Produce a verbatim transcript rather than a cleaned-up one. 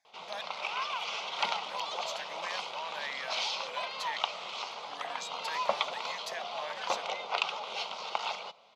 but wants to go in on a uh, an uptick. The Raiders will take on the U T E P Miners.